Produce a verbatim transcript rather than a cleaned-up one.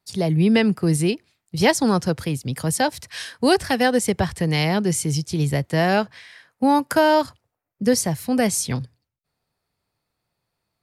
qu'il a lui-même causé via son entreprise Microsoft ou au travers de ses partenaires, de ses utilisateurs ou encore de sa fondation.